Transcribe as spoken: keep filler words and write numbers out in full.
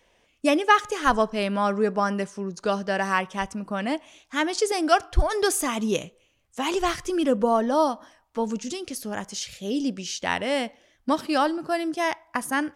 یعنی وقتی هواپیما روی باند فرودگاه داره حرکت میکنه همه چیز انگار تند و سریعه، ولی وقتی میره بالا با وجود اینکه سرعتش خیلی بیشتره ما خیال میکنیم که اصلا